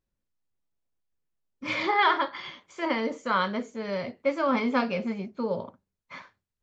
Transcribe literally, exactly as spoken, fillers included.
是很爽，但是但是我很少给自己做。